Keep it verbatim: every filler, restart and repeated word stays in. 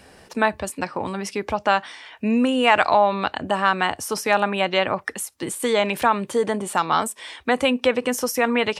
Utmärkt presentation, och vi ska ju prata mer om det här med sociala medier och sia in i framtiden tillsammans. Men jag tänker, vilken social medier